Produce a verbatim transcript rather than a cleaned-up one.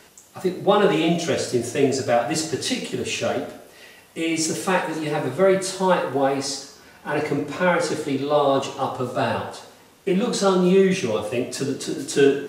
I think one of the interesting things about this particular shape is the fact that you have a very tight waist and a comparatively large upper bout. It looks unusual, I think, to, the, to, to